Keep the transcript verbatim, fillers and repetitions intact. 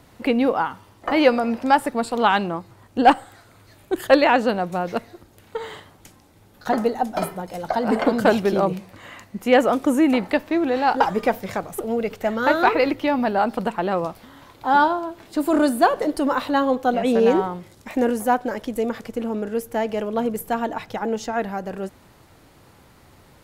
ممكن يوقع. هي متماسك ما شاء الله عنه. لا خليه على جنب هذا. قلب الاب قصدك؟ لا قلب الام. قلب الام. امتياز انقذيني، بكفي ولا لا؟ لا بكفي خلص امورك تمام. هيك احرق لك اياهم هلا نفضح على الهواء. اه شوفوا الرزات انتم ما احلاهم طالعين. يا سلام. احنا رزاتنا اكيد زي ما حكيت لهم الرز تايجر، والله بيستاهل احكي عنه شعر هذا الرز.